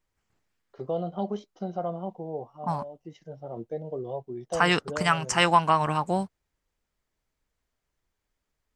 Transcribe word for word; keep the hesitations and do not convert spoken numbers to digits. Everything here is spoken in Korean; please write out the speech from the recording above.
그거는 하고 싶은 사람 하고, 어, 하기 싫은 사람 빼는 걸로 하고, 일단은 자유, 그냥 그러면은, 자유관광으로 하고,